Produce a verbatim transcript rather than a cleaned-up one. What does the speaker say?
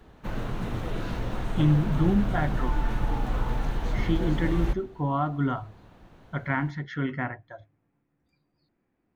In "Doom Patrol", she introduced Coagula, a transsexual character.